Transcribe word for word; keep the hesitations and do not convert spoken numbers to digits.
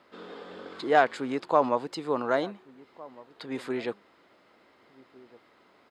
yacu yitwa Umubavu T V Online tubifurije